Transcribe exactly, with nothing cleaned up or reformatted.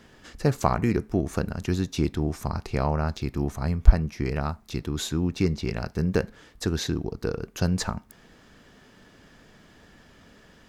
在法律的部分啊，就是解读法条啦，解读法院判决啦，解读实务见解啦等等，这个是我的专长。